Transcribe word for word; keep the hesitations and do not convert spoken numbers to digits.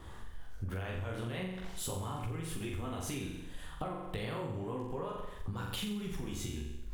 ড্ৰাইভাৰজনে ছমাহ ধৰি চুলি ধোৱা নাছিল আৰু তেওঁৰ মূৰৰ ওপৰত মাখি উৰি ফুৰিছিল।